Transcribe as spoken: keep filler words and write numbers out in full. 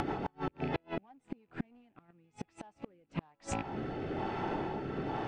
Once the Ukrainian army successfully attacks